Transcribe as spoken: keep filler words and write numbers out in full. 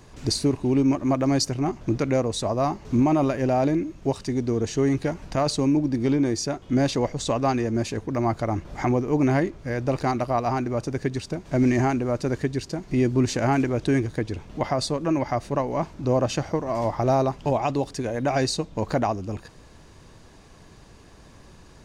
dastuurka wali ma dhamaystirna muddo dheer oo socda mana la ilaalin waqtiga doorashooyinka taasoo mugdi gelinaysa meesha wax u socdaan iyo meesha ay ku dhamaan karaan waxaan wada ognahay dalkan dhaqaale ahaan dhibaatada ka jirta amni ahaan dhibaatada ka jirta iyo bulsho ahaan dhibaatooyinka ka jira waxa soo dhan waxa fura u ah doorasho xur ah oo xalaal ah oo cad waqtiga ay dhacayso oo ka dhacda dalka